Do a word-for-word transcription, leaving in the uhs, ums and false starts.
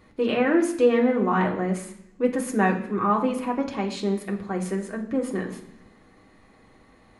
The air is dim and lightless, with the smoke from all these habitations and places of business.